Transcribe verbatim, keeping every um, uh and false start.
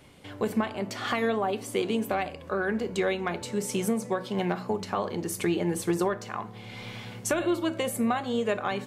With my entire life savings that I earned during my two seasons working in the hotel industry in this resort town. So it was with this money that I